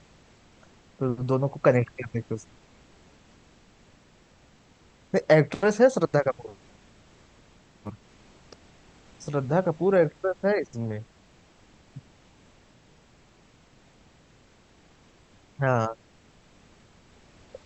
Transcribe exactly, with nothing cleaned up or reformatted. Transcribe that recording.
तो दोनों को कनेक्ट करने की उसने। एक्ट्रेस है श्रद्धा कपूर। श्रद्धा कपूर एक्ट्रेस है इसमें। हाँ